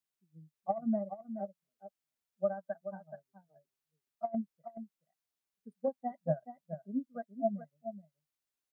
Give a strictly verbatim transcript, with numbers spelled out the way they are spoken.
automatic, automatic, what I thought, what I thought, unchecked. Because what that does, that does, any direct formatting